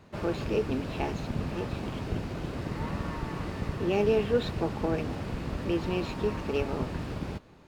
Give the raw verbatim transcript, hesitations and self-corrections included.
Последним часом вечности я лежу спокойно, без мирских тревог.